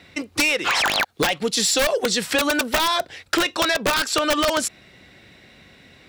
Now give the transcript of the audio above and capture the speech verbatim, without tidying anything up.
did it. Like what you saw? Was you feeling the vibe? Click on that box on the lower